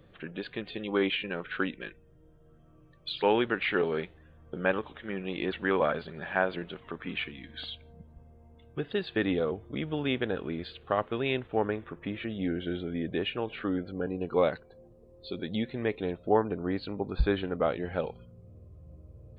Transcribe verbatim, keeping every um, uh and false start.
for discontinuation of treatment. Slowly but surely, the medical community is realizing the hazards of Propecia use. With this video, we believe in at least properly informing Propecia users of the additional truths many neglect, so that you can make an informed and reasonable decision about your health.